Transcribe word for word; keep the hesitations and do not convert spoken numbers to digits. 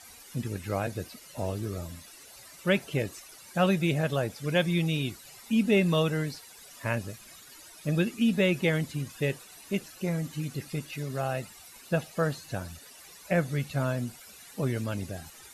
into a drive that's all your own. Brake kits, L E D headlights, whatever you need, eBay Motors has it. And with eBay Guaranteed Fit, it's guaranteed to fit your ride the first time, every time, or your money back.